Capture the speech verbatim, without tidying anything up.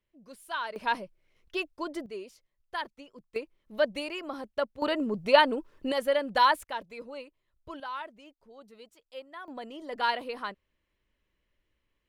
ਗੁੱਸਾ ਆ ਰਿਹਾ ਹੈ ਕੀ ਕੁੱਝ ਦੇਸ਼ ਧਰਤੀ ਉੱਤੇ ਵਧੇਰੇ ਮਹੱਤਵਪੂਰਨ ਮੁੱਦਿਆਂ ਨੂੰ ਨਜ਼ਰਅੰਦਾਜ਼ ਕਰਦੇ ਹੋਏ ਪੁਲਾੜ ਦੀ ਖੋਜ ਵਿੱਚ ਇੰਨਾ ਮਨੀ ਲਗਾ ਰਹੇ ਹਨ।